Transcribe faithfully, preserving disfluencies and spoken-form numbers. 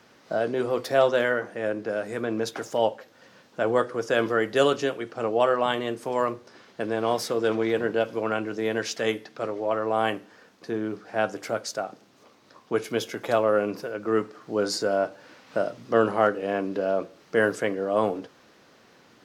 a new hotel there, and uh, him and Mister Falk. I worked with them very diligent. We put a water line in for them, and then also then we ended up going under the interstate to put a water line to have the truck stop, which Mister Keller and a group was uh, uh, Bernhardt and uh, Baronfinger owned.